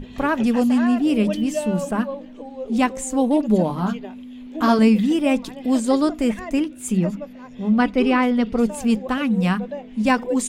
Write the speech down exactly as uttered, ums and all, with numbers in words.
Справді вони не вірять в Ісуса як свого Бога, але вірять у золотих тельців, в матеріальне процвітання як у